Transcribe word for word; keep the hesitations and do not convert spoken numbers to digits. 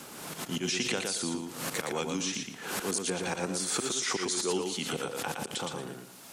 Yoshikatsu Kawaguchi was Japan's first choice goalkeeper at the time.